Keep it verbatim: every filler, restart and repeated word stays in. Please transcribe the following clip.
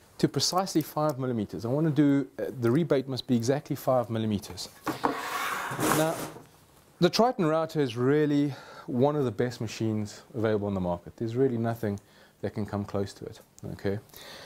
to precisely five millimeters. I want to do, uh, the rebate must be exactly five millimeters. Now, the Triton router is really one of the best machines available on the market. There's really nothing that can come close to it. Okay.